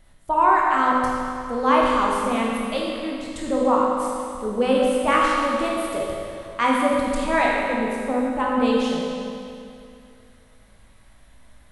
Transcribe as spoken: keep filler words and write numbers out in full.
Far out, the lighthouse stands anchored to the rocks, the waves dashing against it, as if to tear it from its firm foundation.